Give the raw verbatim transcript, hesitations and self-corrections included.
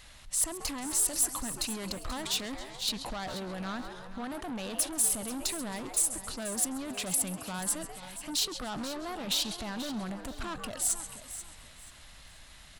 Sometimes subsequent to your departure, she quietly went on, one of the maids was setting to rights the clothes in your dressing closet, and she brought me a letter she found in one of the pockets.